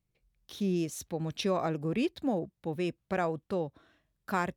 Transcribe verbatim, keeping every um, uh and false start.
ki s pomočjo algoritmov pove prav to, kar